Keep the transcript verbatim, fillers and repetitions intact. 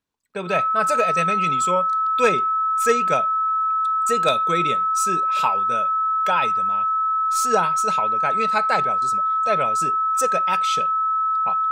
对不对？那这个 advantage 你说对这个这个 gradient 是好的 guide 吗？是啊，是好的 guide， 因为它代表的是什么？代表的是这个 action， 好，